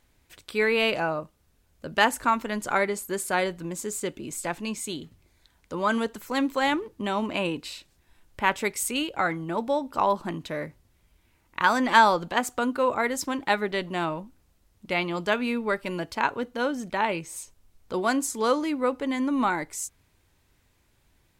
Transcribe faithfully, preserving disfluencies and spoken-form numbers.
Kyrie O. The best confidence artist this side of the Mississippi, Stephanie C. The one with the flim flam, Gnome H. Patrick C., our noble gull hunter. Alan L., the best bunko artist one ever did know. Daniel W., working the tat with those dice. The one slowly roping in the marks.